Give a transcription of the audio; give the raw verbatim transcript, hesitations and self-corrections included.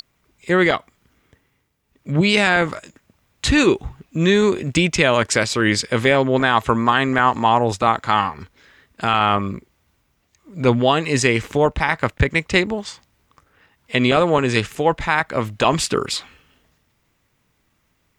here we go. We have two new detail accessories available now from mind mount models dot com. Um, the one is a four-pack of picnic tables, and the other one is a four-pack of dumpsters.